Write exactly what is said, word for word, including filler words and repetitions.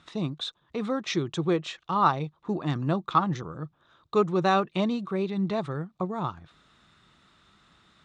thinks, a virtue to which I, who am no conjurer, could without any great endeavour arrive.